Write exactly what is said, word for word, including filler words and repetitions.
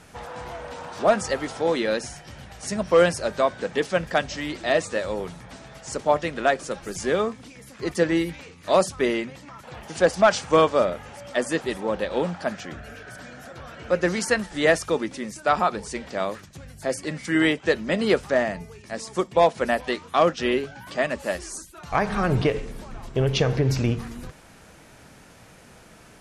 Once every four years, Singaporeans adopt a different country as their own, supporting the likes of Brazil, Italy or Spain with as much fervour as if it were their own country. But the recent fiasco between StarHub and Singtel has infuriated many a fan, as football fanatic R J can attest. I can't get, you know, Champions League